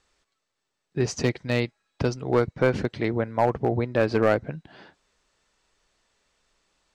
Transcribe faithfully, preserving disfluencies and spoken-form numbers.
This technique doesn't work perfectly when multiple windows are open.